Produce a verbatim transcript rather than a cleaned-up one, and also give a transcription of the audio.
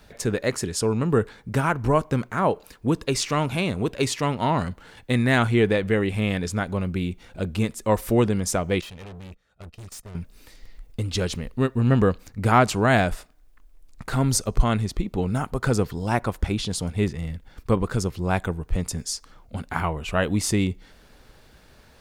to the Exodus. So remember, God brought them out with a strong hand, with a strong arm. And now here that very hand is not going to be against or for them in salvation. It'll be against them in judgment. Re- remember, God's wrath comes upon his people, not because of lack of patience on his end, but because of lack of repentance on ours, right? We see